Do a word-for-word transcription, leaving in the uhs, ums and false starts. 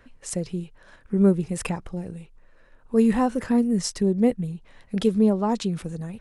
said he, removing his cap politely. "Will you have the kindness to admit me, and give me a lodging for the night?"